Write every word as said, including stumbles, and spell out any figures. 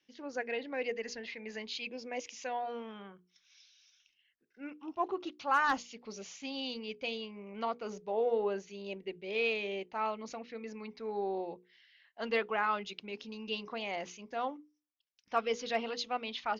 títulos, a grande maioria deles são de filmes antigos, mas que são um pouco que clássicos, assim, e tem notas boas em I M D B e tal, não são filmes muito underground, que meio que ninguém conhece, então talvez seja relativamente fácil